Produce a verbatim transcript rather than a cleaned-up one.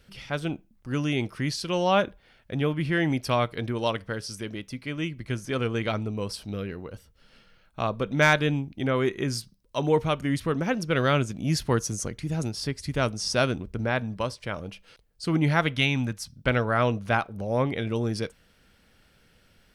hasn't really increased it a lot. And you'll be hearing me talk and do a lot of comparisons to the N B A two K League because it's the other league I'm the most familiar with. Uh, but Madden, you know, is a more popular esport. Madden's been around as an esport since like two thousand six, two thousand seven with the Madden Bus Challenge. So when you have a game that's been around that long and it only is at